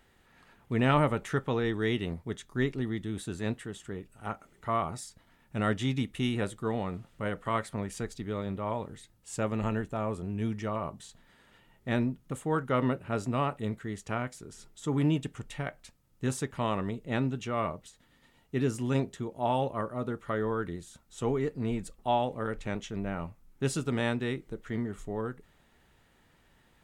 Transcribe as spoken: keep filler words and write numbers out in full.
We now have a triple A rating, which greatly reduces interest rate costs, and our G D P has grown by approximately sixty billion dollars, seven hundred thousand new jobs. And the Ford government has not increased taxes. So we need to protect this economy and the jobs. It is linked to all our other priorities, so it needs all our attention now. This is the mandate that Premier Ford